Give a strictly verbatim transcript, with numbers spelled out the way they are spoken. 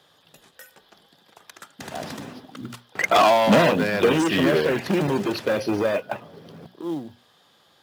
Oh, man, man don't wish an S A T moved as fast as that. Ooh.